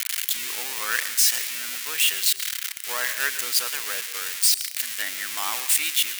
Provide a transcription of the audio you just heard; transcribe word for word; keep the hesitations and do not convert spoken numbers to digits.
you over and set you in the bushes, where I heard those other red birds, and then your ma will feed you.